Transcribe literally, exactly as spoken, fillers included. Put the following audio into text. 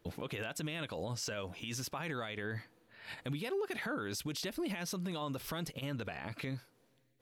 okay, that's a manacle. So he's a spider rider. And we got to look at hers, which definitely has something on the front and the back.